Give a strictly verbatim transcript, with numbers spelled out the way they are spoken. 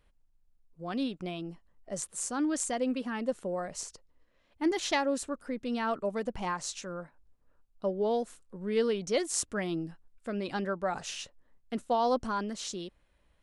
One evening, as the sun was setting behind the forest, and the shadows were creeping out over the pasture, a wolf really did spring from the underbrush and fall upon the sheep.